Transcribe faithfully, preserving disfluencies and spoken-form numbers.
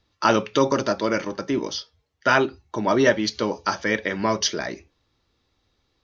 Adoptó cortadores rotativos, tal como había visto hacer en Maudslay.